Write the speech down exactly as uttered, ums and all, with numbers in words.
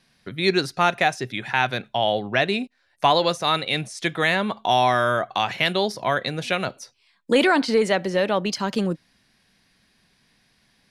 review to this podcast if you haven't already. Follow us on Instagram. Our uh, handles are in the show notes. Later on today's episode, I'll be talking with